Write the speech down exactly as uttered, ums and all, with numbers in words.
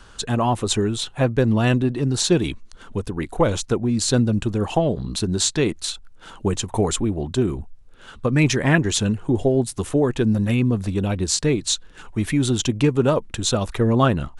and officers have been landed in the city with the request that we send them to their homes in the States, which of course we will do. But Major Anderson, who holds the fort in the name of the United States, refuses to give it up to South Carolina.